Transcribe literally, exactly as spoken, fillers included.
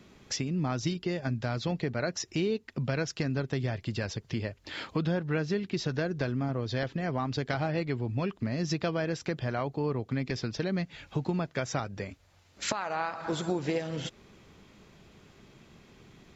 Vaccine माजी के अंदाजों के बरक्स एक बरस के अंदर तैयार की जा सकती है। उधर ब्राजील की सदर दल्मा रोसेफ ने अवाम से कहा है कि वो मुल्क में जिका वायरस के फैलाव को रोकने के सिलसिले में हुकूमत का साथ दें।